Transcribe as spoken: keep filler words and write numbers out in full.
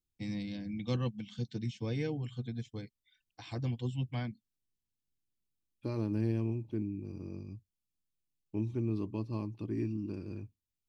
يعني يعني نجرب الخطة دي شوية والخطة دي شوية لحد ما تظبط معانا. فعلا هي ممكن آه، ممكن نظبطها عن طريق